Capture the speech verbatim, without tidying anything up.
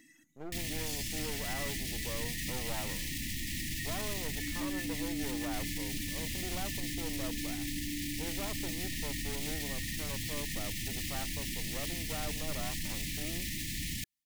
moving during the three hours of the day, or wallowing. Wallowing is a common behavior of wildfolks, and it can be likened to a mud bath. It is also useful for removing external profile through the process of rubbing dried mud off on trees,